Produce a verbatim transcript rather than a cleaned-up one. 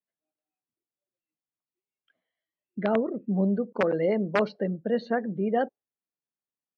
Gaur munduko lehen bost enpresak dira topatu.